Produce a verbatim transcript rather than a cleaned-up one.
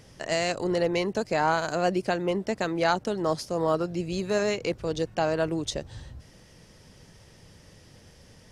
È un elemento che ha radicalmente cambiato il nostro modo di vivere e progettare la luce.